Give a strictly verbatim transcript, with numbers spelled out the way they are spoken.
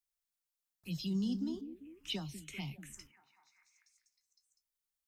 If you need me, just text.